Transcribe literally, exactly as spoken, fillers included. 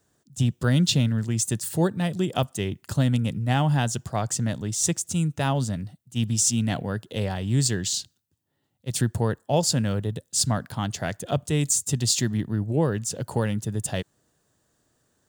Deep Brain Chain released its fortnightly update, claiming it now has approximately sixteen thousand D B C Network A I users. Its report also noted smart contract updates to distribute rewards according to the type.